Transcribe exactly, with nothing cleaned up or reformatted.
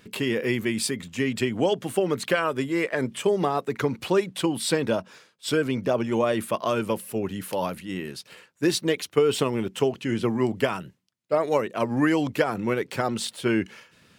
Kia E V six G T World Performance Car of the Year, and Toolmart, the complete tool centre serving W A for over forty-five years. This next person I'm going to talk to is a real gun. Don't worry, a real gun when it comes to